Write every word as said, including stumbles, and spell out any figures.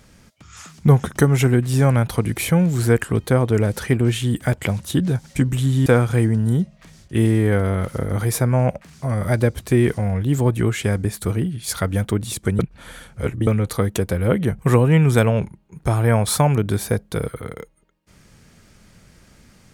Donc, comme je le disais en introduction, vous êtes l'auteur de la trilogie Atlantide, publiée à Réunis et euh, récemment euh, adapté en livre audio chez A B Story. Il sera bientôt disponible euh, dans notre catalogue. Aujourd'hui, nous allons parler ensemble de cette euh,